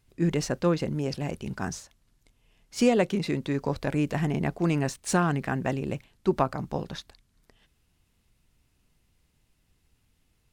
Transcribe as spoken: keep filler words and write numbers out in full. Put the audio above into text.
yhdessä toisen mieslähetin kanssa. Sielläkin syntyi kohta riita hänen ja kuningas Tsaanikan välille tupakan poltosta.